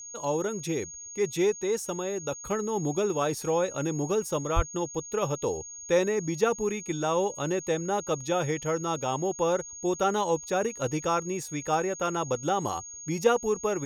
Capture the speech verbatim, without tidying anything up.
ઔરંગઝેબ, કે જે તે સમયે દખ્ખણનો મુઘલ વાઇસરોય અને મુઘલ સમ્રાટનો પુત્ર હતો, તેને બીજાપુરી કિલ્લાઓ અને તેમના કબજા હેઠળના ગામો પર પોતાના ઔપચારિક અધિકારની સ્વીકાર્યતાના બદલામાં બીજાપુર પર